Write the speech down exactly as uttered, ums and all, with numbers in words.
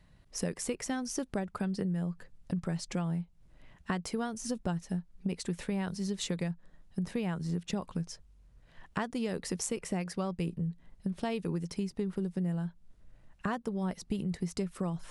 Soak six ounces of breadcrumbs in milk and press dry. Add two ounces of butter mixed with three ounces of sugar and three ounces of chocolate. Add the yolks of six eggs well beaten and flavour with a teaspoonful of vanilla. Add the whites beaten to a stiff froth